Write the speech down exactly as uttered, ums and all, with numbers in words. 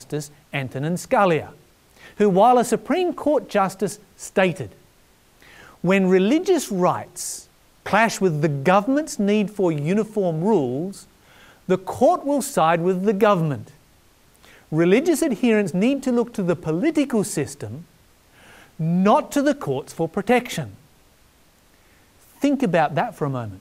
Justice Antonin Scalia, who, while a Supreme Court justice, stated, "When religious rights clash with the government's need for uniform rules, the court will side with the government. Religious adherents need to look to the political system, not to the courts for protection." Think about that for a moment.